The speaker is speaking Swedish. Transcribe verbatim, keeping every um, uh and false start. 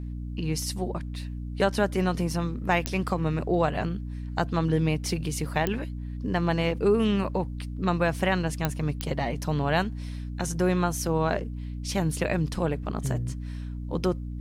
är ju svårt. Jag tror att det är någonting som verkligen kommer med åren. Att man blir mer trygg i sig själv. När man är ung och man börjar förändras ganska mycket där i tonåren. Alltså då är man så känslig och ömtålig på något mm. sätt. Och då